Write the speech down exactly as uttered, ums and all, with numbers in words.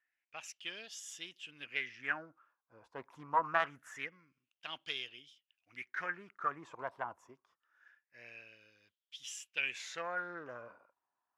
Parce que c'est une région, heu, c'est un climat maritime, tempéré. On est collé, collé sur l'Atlantique. Heu, puis c'est un sol, heu